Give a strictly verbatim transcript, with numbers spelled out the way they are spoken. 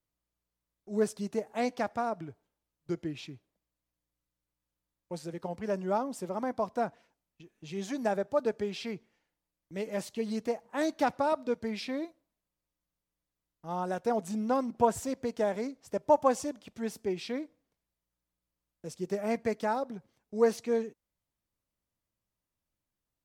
Ou est-ce qu'il était incapable de pécher? Je ne sais pas si vous avez compris la nuance, c'est vraiment important. Jésus n'avait pas de péché, mais est-ce qu'il était incapable de pécher? En latin, on dit non posse peccare. Ce n'était pas possible qu'il puisse pécher. Est-ce qu'il était impeccable? Ou est-ce que